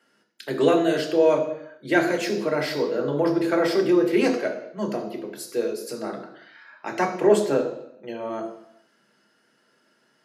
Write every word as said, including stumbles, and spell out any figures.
Главное, что я хочу хорошо, да, но может быть хорошо делать редко, ну там типа сценарно, а так просто э,